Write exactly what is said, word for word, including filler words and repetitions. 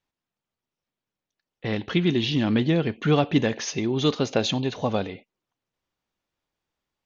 Elle privilégie un meilleur et plus rapide accès aux autres stations des Trois-Vallées.